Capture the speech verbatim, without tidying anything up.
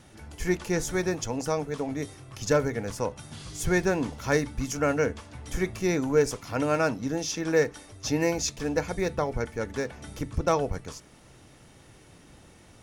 튀르키예 스웨덴 정상회동리 기자회견에서 스웨덴 가입 비준안을 튀르키예 의회에서 가능한 한 이른 시일 내에 진행시키는 데 합의했다고 발표하기도 해 기쁘다고 밝혔습니다.